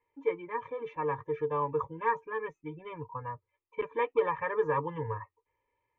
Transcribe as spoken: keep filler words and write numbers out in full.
جدیدن خیلی شلخته شدم و به خونه اصلا رسیدگی نمی‌کنم. تفلک بالاخره به زبون اومد.